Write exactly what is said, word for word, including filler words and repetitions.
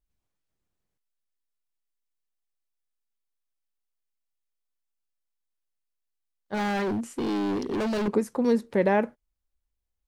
Ay, sí, lo maluco es como esperar,